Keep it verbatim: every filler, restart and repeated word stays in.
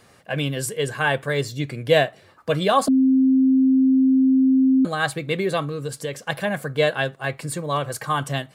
I mean, is, is high praise as you can get. But he also, last week, maybe he was on Move the Sticks. I kind of forget. I, I consume a lot of his content.